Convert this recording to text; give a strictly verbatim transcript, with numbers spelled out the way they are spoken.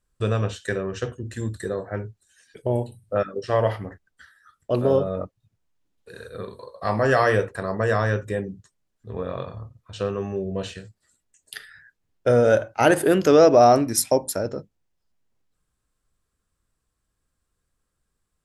نمش كده وشكله كيوت كده وحلو. اه. آه، وشعره احمر. الله. آه، آه، عمال يعيط، كان عمال يعيط جامد و- عشان امه ماشيه. آه عارف امتى بقى بقى عندي صحاب ساعتها؟